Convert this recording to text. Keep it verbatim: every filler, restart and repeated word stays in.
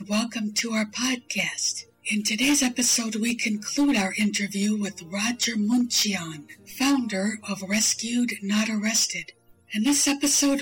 Welcome to our podcast. In today's episode, we conclude our interview with Roger Munchian, founder of Rescued Not Arrested. In this episode,